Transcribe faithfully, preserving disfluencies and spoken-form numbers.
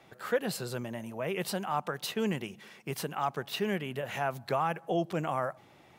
criticism in any way. It's an opportunity. It's an opportunity to have God open our